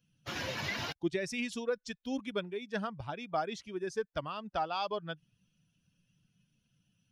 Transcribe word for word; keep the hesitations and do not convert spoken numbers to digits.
कुछ ऐसी ही सूरत चित्तूर की बन गई, जहां भारी बारिश की वजह से तमाम तालाब और नदी